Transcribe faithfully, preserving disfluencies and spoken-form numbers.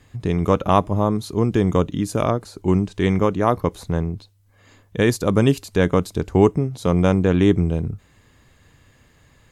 den Gott Abrahams und den Gott Isaaks und den Gott Jakobs nennt. Er ist aber nicht der Gott der Toten, sondern der Lebenden.